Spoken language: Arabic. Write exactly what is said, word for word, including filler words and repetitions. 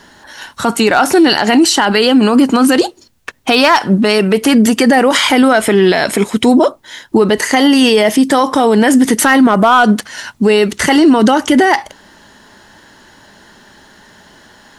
خطير اصلا الاغاني الشعبيه من وجهه نظري. هي ب- بتدي كده روح حلوه في ال- في الخطوبه، وبتخلي في طاقه والناس بتتفاعل مع بعض، وبتخلي الموضوع كده